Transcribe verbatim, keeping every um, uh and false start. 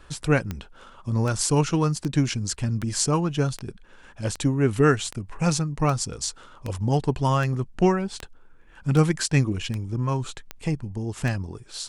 is threatened unless social institutions can be so adjusted as to reverse the present process of multiplying the poorest and of extinguishing the most capable families.